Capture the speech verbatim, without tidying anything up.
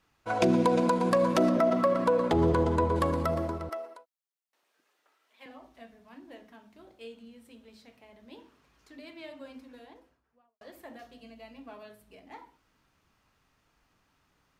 Hello everyone, welcome to A D S English Academy. Today we are going to learn vowels. Sada අපි ඉගෙන ගන්නේ vowels ගැන.